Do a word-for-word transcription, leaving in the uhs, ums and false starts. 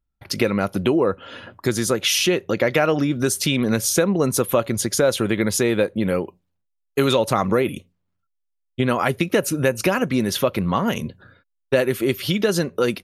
to get him out the door, because he's like, shit, like I got to leave this team in a semblance of fucking success, or they're going to say that, you know, it was all Tom Brady. You know, I think that's that's got to be in his fucking mind, that if, if he doesn't, like,